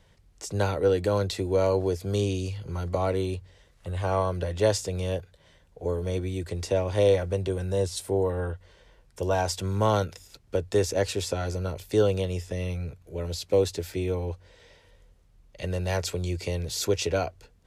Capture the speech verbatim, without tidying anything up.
it's not really going too well with me, my body, and how I'm digesting it. Or maybe you can tell, hey, I've been doing this for the last month, but this exercise, I'm not feeling anything, what I'm supposed to feel. And then that's when you can switch it up.